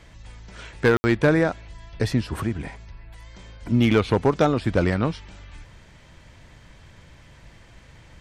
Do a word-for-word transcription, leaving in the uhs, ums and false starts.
Pero lo de Italia es insufrible. Ni lo soportan los italianos,